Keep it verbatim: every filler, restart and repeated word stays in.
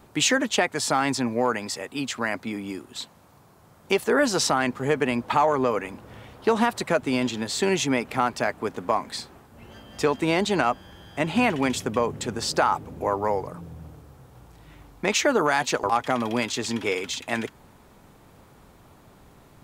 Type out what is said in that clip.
Be sure to check the signs and warnings at each ramp you use. If there is a sign prohibiting power loading, you'll have to cut the engine as soon as you make contact with the bunks. Tilt the engine up and hand winch the boat to the stop or roller. Make sure the ratchet lock on the winch is engaged and the